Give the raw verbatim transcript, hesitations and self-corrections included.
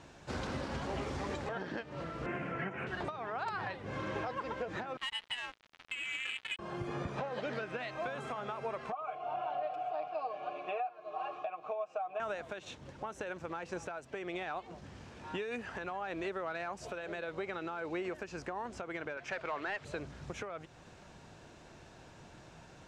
All right. How, how good was that? First time up, what a pro. Yeah, and of course um, now that fish, once that information starts beaming out, you and I and everyone else for that matter, we're going to know where your fish has gone, so we're going to be able to trap it on maps, and I'm sure I've